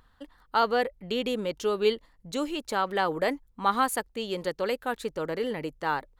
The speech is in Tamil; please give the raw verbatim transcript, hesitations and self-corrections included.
அவர் டிடி மெட்ரோவில் ஜூஹி சாவ்லாவுடன் மகாசக்தி என்ற தொலைக்காட்சி தொடரில் நடித்தார்.